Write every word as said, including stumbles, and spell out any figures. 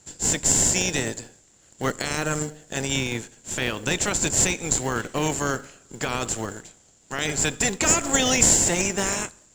succeeded where Adam and Eve failed. They trusted Satan's word over God's word, right? He said, did God really say that?